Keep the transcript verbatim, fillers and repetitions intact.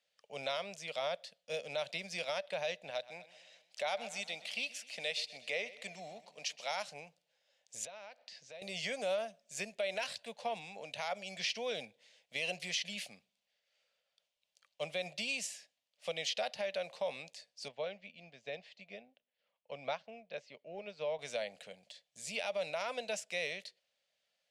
Und nahmen sie Rat, äh, nachdem sie Rat gehalten hatten, gaben sie den Kriegsknechten Geld genug und sprachen: Sagt, seine Jünger sind bei Nacht gekommen und haben ihn gestohlen, während wir schliefen. Und wenn dies von den Statthaltern kommt, so wollen wir ihn besänftigen und machen, dass ihr ohne Sorge sein könnt. Sie aber nahmen das Geld